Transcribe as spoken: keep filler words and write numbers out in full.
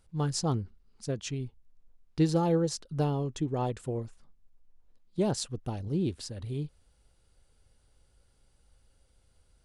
"My son," said she, "desirest thou to ride forth?" "Yes, with thy leave," said he.